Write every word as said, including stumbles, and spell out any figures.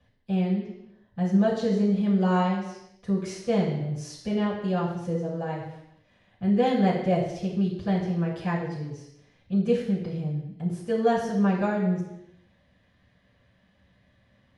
and, as much as in him lies, to extend and spin out the offices of life, and then let death take me planting my cabbages, indifferent to him, and still less of my gardens.